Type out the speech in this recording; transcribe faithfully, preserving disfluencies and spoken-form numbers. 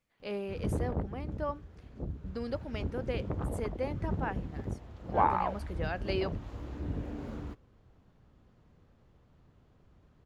eh, este documento, de un documento de setenta páginas. No lo Wow. teníamos que llevar leído